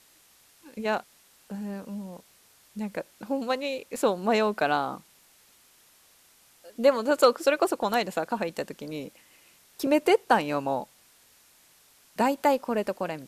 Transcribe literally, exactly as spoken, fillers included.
いや、えーもう、なんか、ほんまに、そう、迷うから。でも、そうそれこそこの間さ、カフェ行った時に、決めてったんよ、もう。大体これとこれみ